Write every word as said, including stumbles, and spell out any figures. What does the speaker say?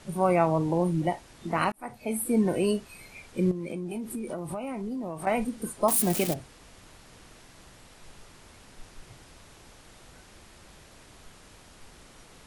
رفيع والله لا، ده عارفه تحسي انه ايه، ان ان انت رفيع. مين رفيع دي بتختصنا كده.